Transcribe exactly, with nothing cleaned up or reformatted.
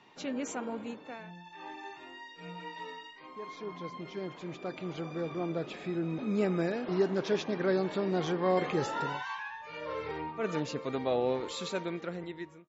Czy niesamowite. Pierwszy uczestniczyłem w czymś takim, żeby oglądać film niemy i jednocześnie grającą na żywo orkiestrę. Bardzo mi się podobało. Przyszedłem trochę nie wiedząc.